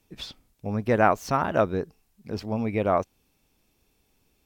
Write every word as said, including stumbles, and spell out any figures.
When we get outside of it is when we get out.